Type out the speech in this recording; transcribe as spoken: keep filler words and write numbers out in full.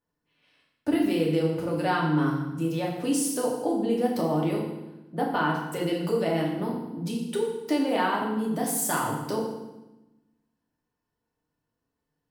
Prevede un programma di riacquisto obbligatorio da parte del governo di tutte le armi d'assalto